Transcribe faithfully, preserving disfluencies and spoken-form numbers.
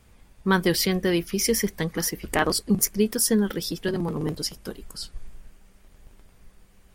Más de ochenta edificios están clasificados o inscritos en el Registro de Monumentos Históricos.